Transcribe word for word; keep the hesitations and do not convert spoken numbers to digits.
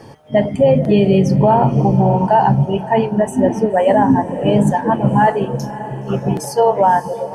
ndategerezwa guhunga afurika y'iburasirazuba. yari ahantu heza. hano hari ibisobanuro